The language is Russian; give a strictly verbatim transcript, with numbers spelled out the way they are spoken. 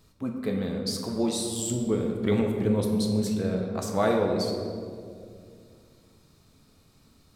пытками сквозь зубы, в прямом, в переносном смысле, осваивалось.